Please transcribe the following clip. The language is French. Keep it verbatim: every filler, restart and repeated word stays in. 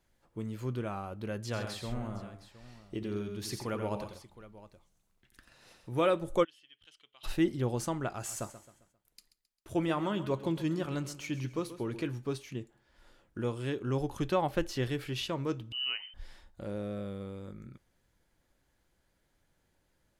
au niveau de la, de la direction, direction, euh, direction et de, de, de, de ses, ses collaborateurs. collaborateurs. collaborateurs. Voilà pourquoi le C V presque parfait, il ressemble à ça. Premièrement, il doit contenir l'intitulé du poste pour lequel vous postulez. Le, ré, le recruteur, en fait, il réfléchit en mode... Euh,